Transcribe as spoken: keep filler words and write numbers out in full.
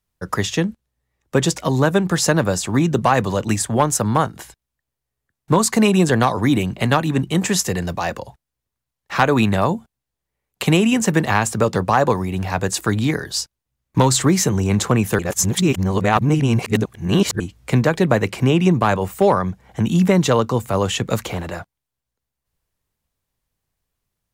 are Christian, but just eleven percent of us read the Bible at least once a month. Most Canadians are not reading and not even interested in the Bible. How do we know? Canadians have been asked about their Bible reading habits for years. Most recently in twenty thirteen, conducted by the Canadian Bible Forum and the Evangelical Fellowship of Canada.